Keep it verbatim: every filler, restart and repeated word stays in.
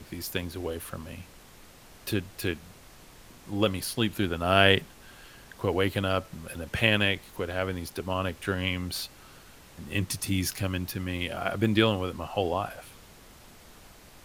these things away from me, to to let me sleep through the night, quit waking up in a panic, quit having these demonic dreams and entities come into me. I've been dealing with it my whole life.